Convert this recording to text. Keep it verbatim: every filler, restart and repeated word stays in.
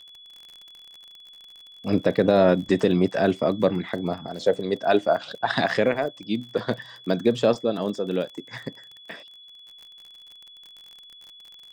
وانت كده اديت المية ألف أكبر من حجمها. أنا شايف المية ألف آخ- آخرها تجيب ما تجيبش أصلا أونصة دلوقتي.